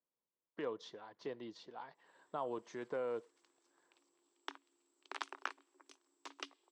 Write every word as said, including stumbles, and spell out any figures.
build 起来，建立起来。那我觉得